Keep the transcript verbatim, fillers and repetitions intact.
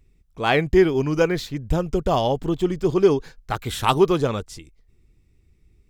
ক্লায়েন্টের অনুদানের সিদ্ধান্তটা অপ্রচলিত হলেও তাকে স্বাগত জানাচ্ছি।